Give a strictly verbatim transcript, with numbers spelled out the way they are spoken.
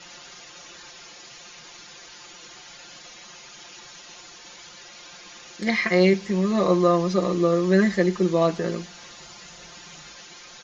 يا حياتي، ما شاء الله ما شاء الله، ربنا يخليكم لبعض يا رب.